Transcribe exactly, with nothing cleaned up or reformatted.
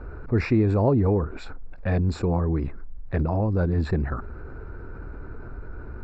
For she is all yours, and so are we, and all that is in her.